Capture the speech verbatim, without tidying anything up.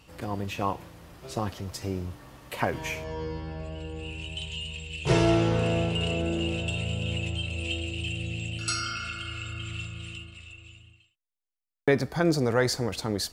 Garmin Sharp Cycling Team coach. It depends on the race how much time we spend.